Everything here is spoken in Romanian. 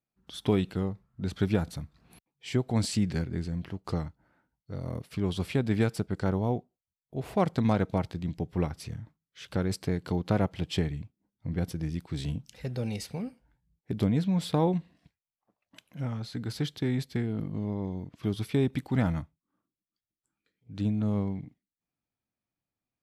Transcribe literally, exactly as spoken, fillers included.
stoică despre viață. Și eu consider, de exemplu, că uh, filozofia de viață pe care o au o foarte mare parte din populație și care este căutarea plăcerii în viața de zi cu zi. Hedonismul? Hedonismul sau uh, se găsește, este uh, filozofia epicureană din uh,